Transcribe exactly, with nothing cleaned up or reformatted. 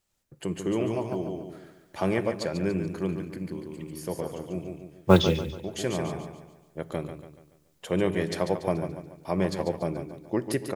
좀 조용하고 방해받지 않는 그런 느낌도 좀 있어가지고 맞아요. 혹시나 약간 저녁에 작업하는 밤에 작업하는 꿀팁